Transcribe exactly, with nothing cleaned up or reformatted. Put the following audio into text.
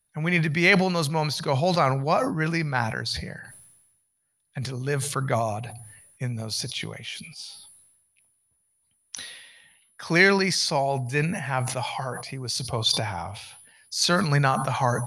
And we need to be able in those moments to go, hold on, what really matters here? And to live for God in those situations. Clearly, Saul didn't have the heart he was supposed to have. Certainly not the heart